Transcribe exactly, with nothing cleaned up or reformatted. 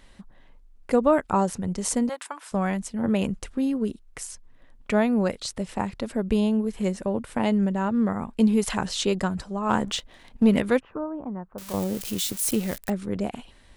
Gilbert Osmond descended from Florence and remained three weeks, during which the fact of her being with his old friend Madame Merle, in whose house she had gone to lodge, made it virtually inevitable that he should see her every day.